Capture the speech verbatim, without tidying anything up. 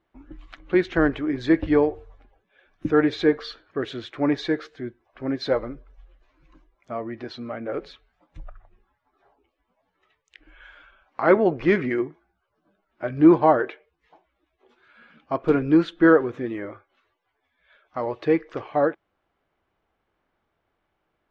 Please turn to Ezekiel thirty-six, verses twenty-six through twenty-seven. I'll read this in my notes. I will give you a new heart. I'll put a new spirit within you. I will take the heart